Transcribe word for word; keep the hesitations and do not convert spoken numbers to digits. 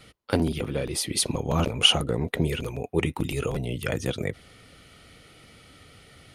Они являлись весьма важным шагом к мирному урегулированию ядерной